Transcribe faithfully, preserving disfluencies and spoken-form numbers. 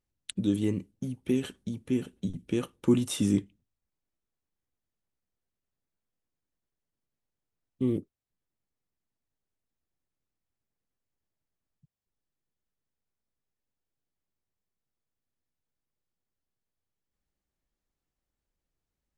deviennent hyper, hyper, hyper politisés. Mm.